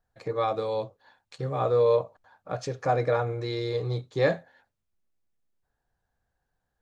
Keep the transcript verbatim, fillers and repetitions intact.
che vado che vado a cercare grandi nicchie.